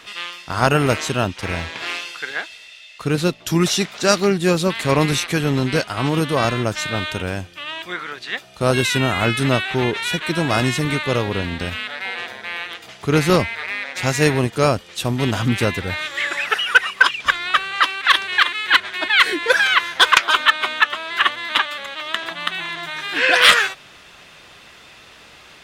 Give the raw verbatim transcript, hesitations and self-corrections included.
알을 낳지를 않더래. 그래? 그래서 둘씩 짝을 지어서 결혼도 시켜줬는데 아무래도 알을 낳지를 않더래. 왜 그러지? 그 아저씨는 알도 낳고 새끼도 많이 생길 거라고 그랬는데. 그래서 자세히 보니까 전부 남자더래.